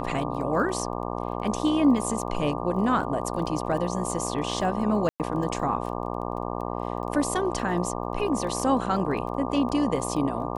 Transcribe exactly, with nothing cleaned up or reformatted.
pad yours?" And he and Missus Pig would not let Squinty's brothers and sisters shove him away from the trough. For sometimes pigs are so hungry that they do this, you know.